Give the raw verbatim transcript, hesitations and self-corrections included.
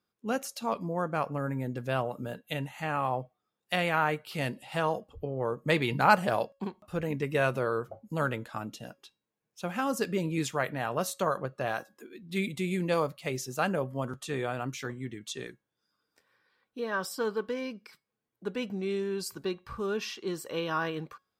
Let's talk more about learning and development and how A I can help or maybe not help putting together learning content. So how is it being used right now? Let's start with that. Do, do you know of cases? I know of one or two, and I'm sure you do too. Yeah, so the big the big news, the big push is A I in